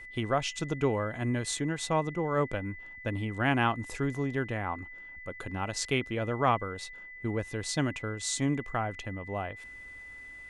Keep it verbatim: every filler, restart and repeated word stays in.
He rushed to the door, and no sooner saw the door open than he ran out and threw the leader down, but could not escape the other robbers, who with their scimitars soon deprived him of life.